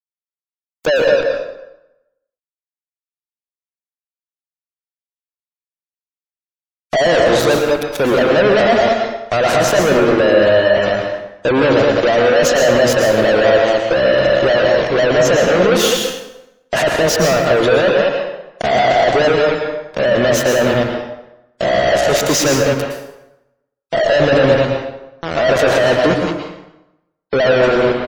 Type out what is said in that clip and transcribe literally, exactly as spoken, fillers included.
اه بالظبط. في الأجنبي بقى على حسب اللغة، يعني مثلا مثلا لو لو مثلا انجلش أحب أسمع توزيعات أدوار مثلا خمسين سنت امينيم، عارف الحاجات دي. لو